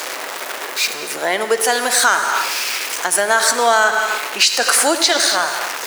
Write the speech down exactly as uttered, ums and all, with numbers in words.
שנבראנו בצלמך. אז אנחנו ההשתקפות שלך